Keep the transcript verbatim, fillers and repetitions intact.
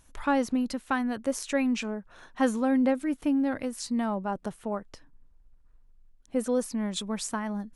surprised me to find that this stranger has learned everything there is to know about the fort." His listeners were silent.